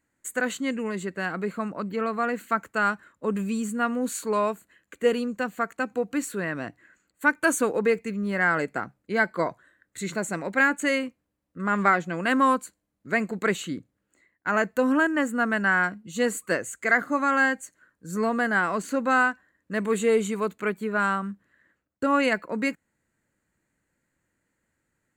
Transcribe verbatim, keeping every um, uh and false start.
Strašně důležité, abychom oddělovali fakta od významu slov, kterým ta fakta popisujeme. Fakta jsou objektivní realita, jako přišla jsem o práci, mám vážnou nemoc, venku prší. Ale tohle neznamená, že jste zkrachovalec, zlomená osoba, nebo že je život proti vám. To, jak objektivní